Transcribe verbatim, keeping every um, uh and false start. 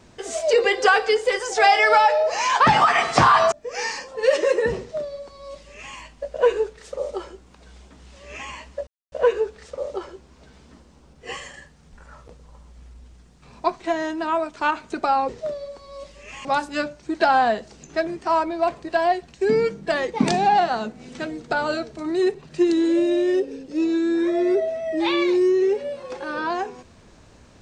Stupid doctor says it's right or wrong. I want to talk. Okay, now we've talked about what is today. Can you tell me what today is Tuesday? Yeah. Can you spell it for me? T U E